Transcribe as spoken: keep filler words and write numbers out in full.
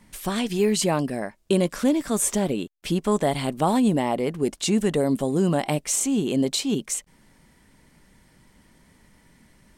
five years younger. In a clinical study, people that had volume added with Juvederm Voluma X C in the cheeks